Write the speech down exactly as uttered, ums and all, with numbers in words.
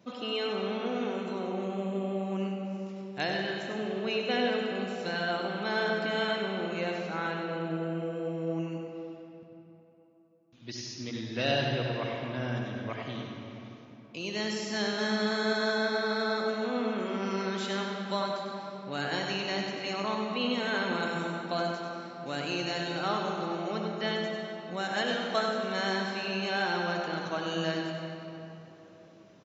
ينظرون هل ثوب الكفار ما كانوا يفعلون. بسم الله الرحمن الرحيم. إذا السماء انشقت وأذنت لربها وحقت وإذا الأرض مدت وألقت ما فيها وتخلت